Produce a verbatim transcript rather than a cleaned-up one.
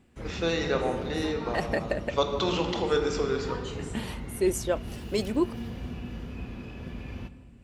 Le feu, il est rempli, bah, tu vas toujours trouver des solutions. C'est sûr. Mais du coup,